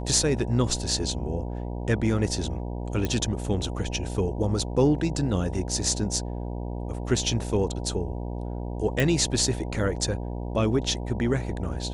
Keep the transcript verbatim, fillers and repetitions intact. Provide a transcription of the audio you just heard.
To say that Gnosticism or Ebionitism are legitimate forms of Christian thought, one must boldly deny the existence of Christian thought at all, or any specific character by which it could be recognized.